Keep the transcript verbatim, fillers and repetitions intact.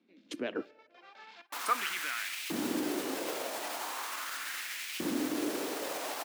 It's better. Something to keep an eye on.